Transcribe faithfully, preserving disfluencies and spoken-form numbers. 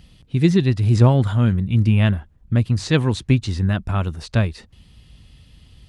He visited his old home in Indiana, making several speeches in that part of the state.